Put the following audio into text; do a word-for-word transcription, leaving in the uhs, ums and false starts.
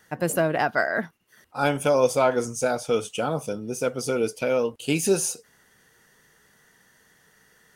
episode ever. I'm fellow Sagas and Sass host Jonathan. This episode is titled Casus